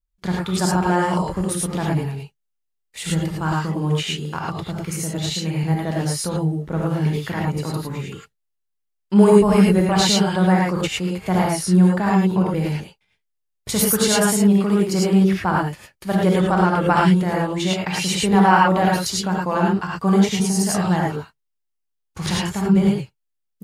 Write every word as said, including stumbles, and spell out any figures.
Traktu zapadlého obchodu s potravinami. Všude to páchlo močí a odpadky se vršily hned vedle stohů provlhlých krabic od zboží. Můj pohyb vyplašil hladové kočky, které s mňoukáním odběhly. Přeskočila jsem několik dřevěných palet, tvrdě dopadla do bahnité louže, až se špinavá voda rozstříkla kolem a konečně jsem se ohlédla. Pořád tam byli.